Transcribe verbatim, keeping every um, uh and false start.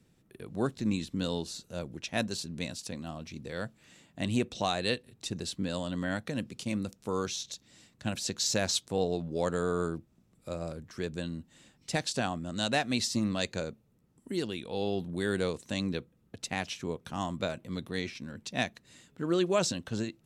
worked in these mills uh, which had this advanced technology there, and he applied it to this mill in America, and it became the first kind of successful water-driven uh, textile mill. Now, that may seem like a really old weirdo thing to attach to a column about immigration or tech, but it really wasn't, because it,